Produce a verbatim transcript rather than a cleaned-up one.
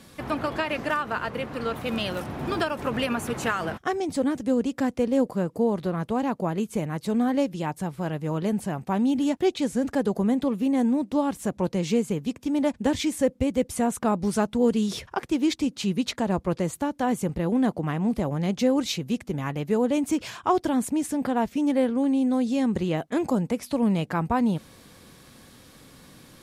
O încălcare gravă a drepturilor femeilor, nu doar o problemă socială. A menționat Viorica Teleucă, coordonatoarea Coaliției Naționale Viața fără violență în familie, precizând că documentul vine nu doar să protejeze victimele, dar și să pedepsească abuzatorii. Activiștii civici care au protestat azi împreună cu mai multe O N G-uri și victime ale violenței au transmis încă la finele lunii noiembrie, în contextul unei campanii